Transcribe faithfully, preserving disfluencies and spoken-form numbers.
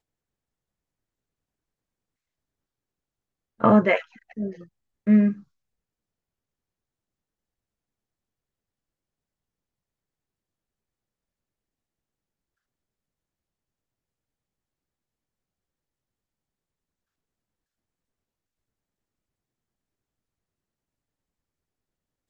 اه ده اكيد. امم.